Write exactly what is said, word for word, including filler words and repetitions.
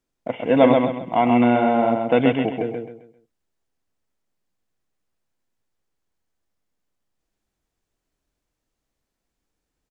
أسئلة مثلا عن آه، التاريخ وكده.